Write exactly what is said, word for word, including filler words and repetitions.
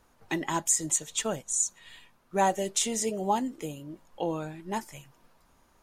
an absence of choice, rather choosing one thing or nothing.